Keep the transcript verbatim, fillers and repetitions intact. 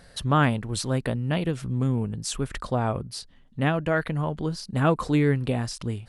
His mind was like a night of moon and swift clouds, now dark and hopeless, now clear and ghastly.